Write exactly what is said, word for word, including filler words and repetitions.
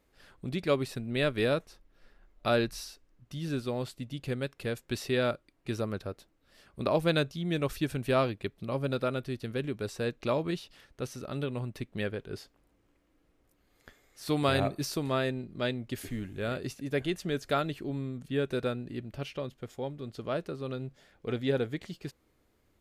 Und die, glaube ich, sind mehr wert als die Saisons, die D K Metcalf bisher gesammelt hat. Und auch wenn er die mir noch vier, fünf Jahre gibt und auch wenn er da natürlich den Value besser hält, glaube ich, dass das andere noch ein Tick mehr wert ist. So mein, ja. Ist so mein, mein Gefühl, ja. Ich, da geht es mir jetzt gar nicht um, wie hat er dann eben Touchdowns performt und so weiter, sondern, oder wie hat er wirklich ges-